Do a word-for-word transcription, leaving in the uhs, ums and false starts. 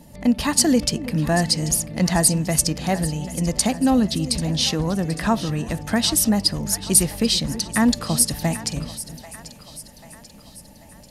and catalytic converters, and has invested heavily in the technology to ensure the recovery of precious metals is efficient and cost-effective.